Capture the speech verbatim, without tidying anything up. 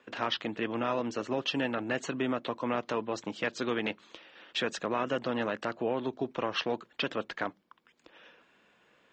pred Hášským tribunálom za zločiny nad nedsrbima tokom lata u Bosni i Hercegovini. Švedska vlada donijela je takvu odluku prošlog četvrtka.